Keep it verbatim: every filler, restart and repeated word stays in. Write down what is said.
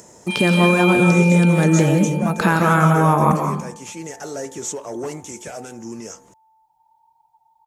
ken mo ya inen malle makara wa take shine Allah yake so a wanke ki a nan duniya